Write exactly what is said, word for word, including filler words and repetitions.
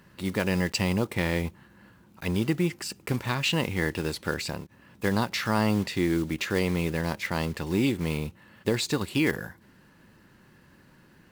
You've got to entertain, okay, I need to be compassionate here to this person. They're not trying to betray me. They're not trying to leave me. They're still here.